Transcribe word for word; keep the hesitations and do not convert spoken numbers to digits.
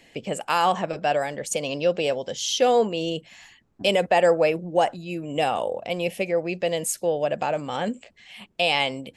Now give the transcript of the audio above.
because I'll have a better understanding and you'll be able to show me in a better way what you know. And you figure we've been in school, what, about a month? And